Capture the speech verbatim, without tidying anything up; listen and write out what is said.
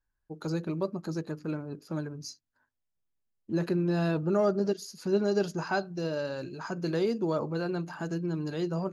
وكذلك البطنة وكذلك الفاميلي ميديسين. لكن آه، بنقعد ندرس، فضلنا ندرس لحد آه، لحد العيد، وبدأنا امتحاناتنا من العيد اهو